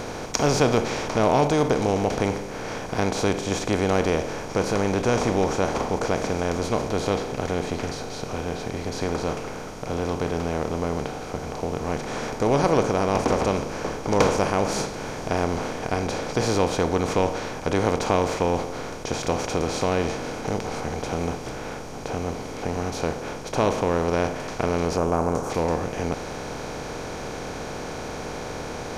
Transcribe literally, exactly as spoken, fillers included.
As I said, now I'll do a bit more mopping, and so just to give you an idea. But I mean, the dirty water will collect in there. There's not. There's a. I don't know if you can. I don't know if you can see. There's a, a little bit in there at the moment. If I can hold it right. But we'll have a look at that after I've done more of the house. Um, and this is obviously a wooden floor. I do have a tiled floor just off to the side. Oh, if I can turn the turn the thing around. So there's tiled floor over there, and then there's a laminate floor in.